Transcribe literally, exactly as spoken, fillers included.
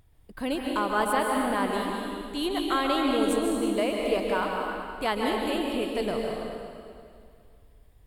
खणीत आवाजात म्हणाली, तीन आणे मोजून दिलंय त्येका, त्यांनी ते घेतलं.